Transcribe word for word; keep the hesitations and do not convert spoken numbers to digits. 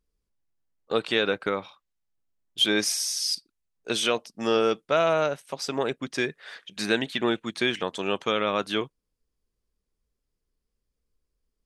Ok, d'accord. Je j'ai ent- euh, pas forcément écouté. J'ai des amis qui l'ont écouté, je l'ai entendu un peu à la radio.